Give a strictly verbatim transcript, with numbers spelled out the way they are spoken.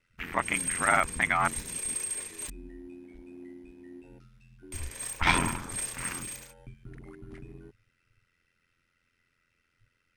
Fucking crap, hang on.